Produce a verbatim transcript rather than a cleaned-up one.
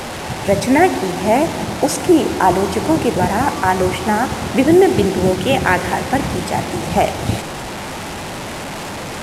रचना की है उसकी आलोचकों के द्वारा आलोचना विभिन्न बिंदुओं के आधार पर की जाती है।